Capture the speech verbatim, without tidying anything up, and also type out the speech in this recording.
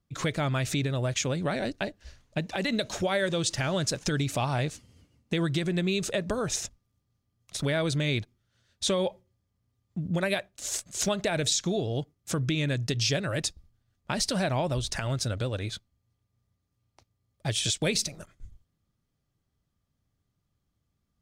quick on my feet intellectually, right? I, I, I didn't acquire those talents at thirty-five. They were given to me at birth. It's the way I was made. So when I got flunked out of school for being a degenerate, I still had all those talents and abilities. I was just wasting them.